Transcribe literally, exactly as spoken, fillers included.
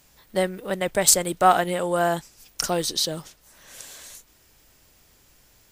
Then when they press any button, it'll uh, close itself.